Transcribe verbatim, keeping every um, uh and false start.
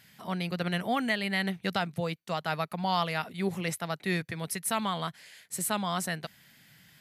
on niinku tämmöinen onnellinen, jotain voittoa tai vaikka maalia juhlistava tyyppi, mutta sitten samalla se sama asento